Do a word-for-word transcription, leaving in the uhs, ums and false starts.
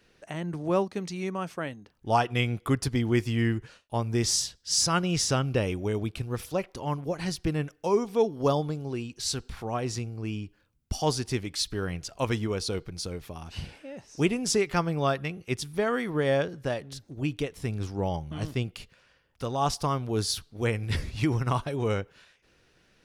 And welcome to you, my friend. Lightning, good to be with you on this sunny Sunday where we can reflect on what has been an overwhelmingly, surprisingly positive experience of a U S Open so far. Yes. We didn't see it coming, Lightning. It's very rare that we get things wrong. Mm. I think the last time was when you and I were